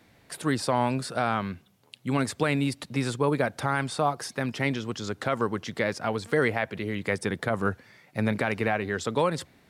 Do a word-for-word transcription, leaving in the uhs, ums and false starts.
three songs. Um, you want to explain these these as well? We got Time Socks, Them Changes, which is a cover, which you guys, I was very happy to hear you guys did a cover, and then Got to Get Out of Here. So go ahead and